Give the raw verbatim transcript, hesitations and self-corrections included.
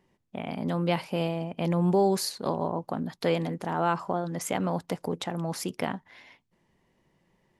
en un viaje en un bus o cuando estoy en el trabajo, donde sea, me gusta escuchar música.